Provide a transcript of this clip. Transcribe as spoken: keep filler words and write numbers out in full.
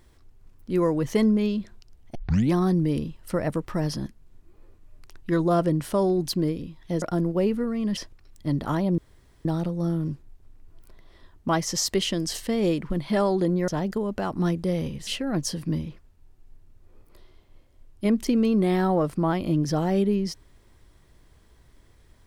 You are within me and beyond me, forever present. Your love enfolds me as unwavering, and I am not alone. My suspicions fade when held in your I go about my days, assurance of me. Empty me now of my anxieties,